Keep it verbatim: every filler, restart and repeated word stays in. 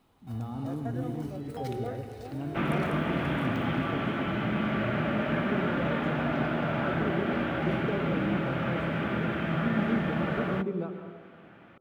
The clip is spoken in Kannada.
ನಾನು